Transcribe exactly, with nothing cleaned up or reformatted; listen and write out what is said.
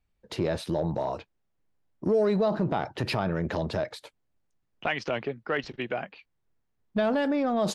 T S Lombard. Rory, welcome back to China in Context. Thanks, Duncan. Great to be back. Now, let me ask